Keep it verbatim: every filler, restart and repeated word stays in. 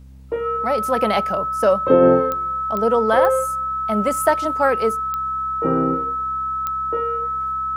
right? It's like an echo. So a little less, and this section part is